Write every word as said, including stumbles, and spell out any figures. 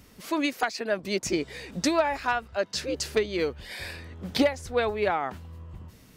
Funmi Fashion and Beauty, do I have a treat for you? Guess where we are?